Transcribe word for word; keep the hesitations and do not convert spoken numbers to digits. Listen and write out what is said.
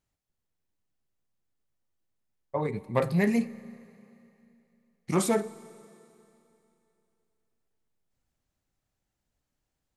اوينج، مارتينيلي، تروسر.